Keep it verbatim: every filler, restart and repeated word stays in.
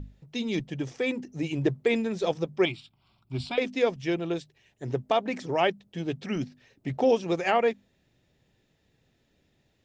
continue to defend the independence of the press, the safety of journalists, and the public's right to the truth, because without a